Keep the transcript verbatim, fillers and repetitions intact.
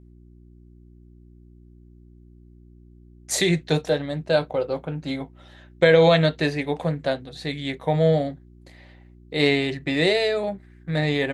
Sí, totalmente de acuerdo contigo. Pero bueno, te sigo contando. Seguí como eh, el video, me dieron